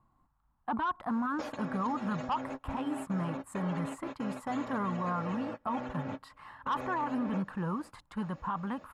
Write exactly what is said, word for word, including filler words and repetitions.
About a month ago, the Bock casemates in the city centre were reopened after having been closed to the public